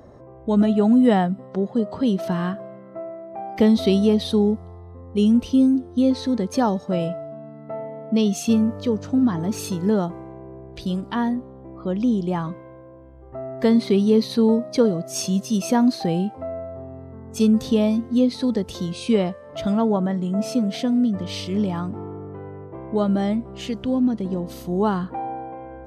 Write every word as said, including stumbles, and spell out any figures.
我们永远不会匮乏。跟随耶稣，聆听耶稣的教诲，内心就充满了喜乐、平安和力量。跟随耶稣就有奇迹相随。今天耶稣的体恤成了我们灵性生命的食粮，我们是多么的有福啊！